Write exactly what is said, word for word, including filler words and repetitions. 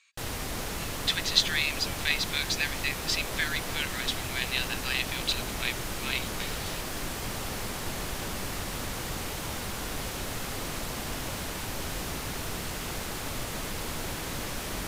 Twitter streams and Facebooks and everything seem very polarised one way and the other. Like, if you were to look at my, my